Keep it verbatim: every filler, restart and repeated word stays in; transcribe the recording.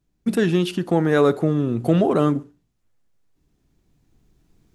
Muita gente que come ela com, com morango.